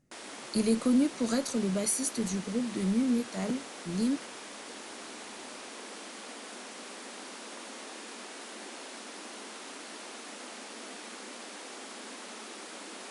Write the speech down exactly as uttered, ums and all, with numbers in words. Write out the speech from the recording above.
Il est connu pour être le bassiste du groupe de nu metal Limp